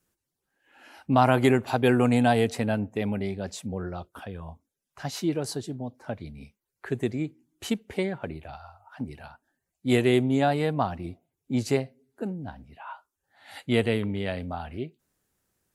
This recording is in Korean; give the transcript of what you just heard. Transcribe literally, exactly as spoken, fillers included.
말하기를 바벨론이 나의 재난 때문에 이같이 몰락하여 다시 일어서지 못하리니 그들이 피폐하리라 하니라. 예레미야의 말이 이제 끝나니라. 예레미야의 말이